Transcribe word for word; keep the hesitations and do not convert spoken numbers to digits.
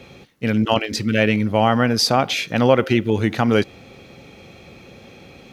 in a non-intimidating environment as such. And a lot of people who come to those